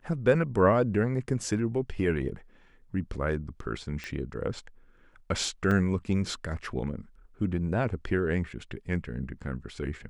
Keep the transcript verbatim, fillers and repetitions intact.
have been abroad during a considerable period," replied the person she addressed, a stern-looking Scotchwoman, who did not appear anxious to enter into conversation.